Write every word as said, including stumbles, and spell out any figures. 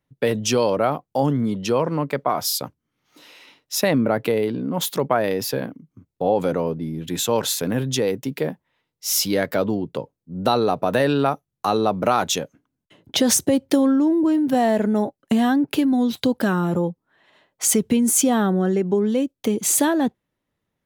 peggiora ogni giorno che passa. Sembra che il nostro paese, povero di risorse energetiche, sia caduto dalla padella alla brace. Ci aspetta un lungo inverno e anche molto caro. Se pensiamo alle bollette salate